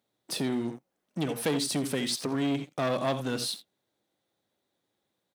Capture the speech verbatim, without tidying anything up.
to, you know, phase two, phase three uh, of this